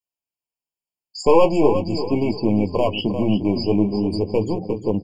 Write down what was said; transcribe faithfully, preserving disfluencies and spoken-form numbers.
Соловьев, десятилетиями бравший деньги за людей за казу, потом